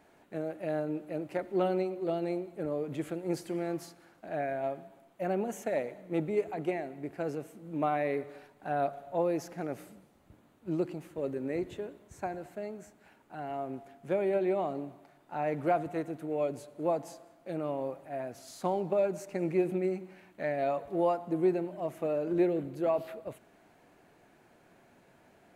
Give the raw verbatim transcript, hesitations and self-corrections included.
and, and, and kept learning, learning, you know, different instruments. Uh, and I must say, maybe again, because of my uh, always kind of looking for the nature side of things, um, very early on, I gravitated towards what, you know, uh, songbirds can give me, uh, what the rhythm of a little drop of